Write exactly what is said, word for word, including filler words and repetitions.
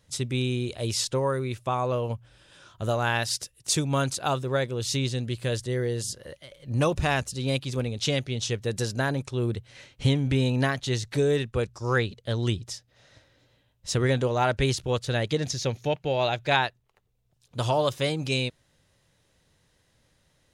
to be a story we follow the last two months of the regular season, because there is no path to the Yankees winning a championship that does not include him being not just good, but great, elite. So we're going to do a lot of baseball tonight. Get into some football. I've got the Hall of Fame game